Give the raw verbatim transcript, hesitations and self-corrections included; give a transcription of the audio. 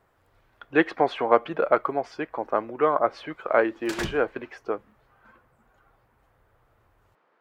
L'expansion rapide a commencé quand un moulin à sucre a été érigé à Felixton.